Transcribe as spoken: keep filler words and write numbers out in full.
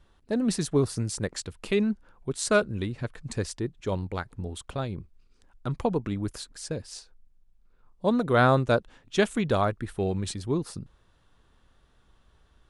then Missus Wilson's next of kin would certainly have contested John Blackmore's claim, and probably with success, on the ground that Geoffrey died before Missus Wilson.